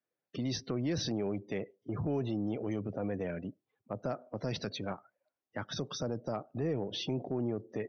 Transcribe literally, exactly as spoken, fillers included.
キリストイエスにおいて異邦人に及ぶためであり、また私たちが約束された霊を信仰によって